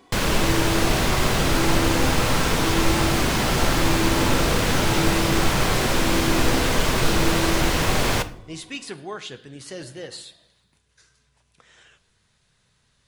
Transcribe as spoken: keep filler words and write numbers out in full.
He speaks of worship, and he says this: